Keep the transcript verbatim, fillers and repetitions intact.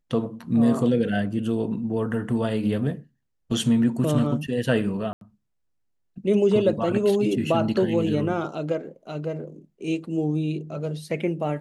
तो मेरे को हाँ लग रहा है कि जो बॉर्डर टू आएगी अब, उसमें भी कुछ हाँ ना कुछ हाँ। ऐसा ही होगा। नहीं, मुझे कोई लगता है कि वार की वो भी सिचुएशन बात तो वही दिखाएंगे है ना। जरूर। अगर अगर एक मूवी, अगर सेकंड पार्ट